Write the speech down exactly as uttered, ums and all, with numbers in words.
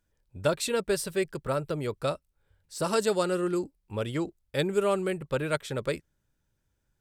దక్షిణ పసిఫిక్ ప్రాంతం యొక్క సహజ వనరులు మరియు ఎన్విరాన్మెంట్ పరిరక్షణపై